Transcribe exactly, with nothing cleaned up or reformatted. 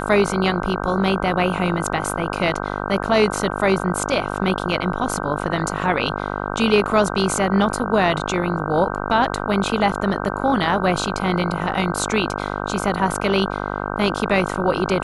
frozen young people made their way home as best they could. Their clothes had frozen stiff, making it impossible for them to hurry. Julia Crosby said not a word during the walk, but when she left them at the corner where she turned into her own street, she said huskily, "Thank you both for what you did